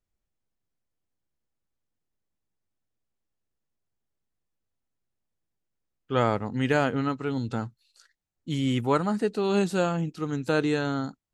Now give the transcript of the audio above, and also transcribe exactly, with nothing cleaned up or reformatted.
Claro, mira, una pregunta. ¿Y vos armaste todas esas instrumentarias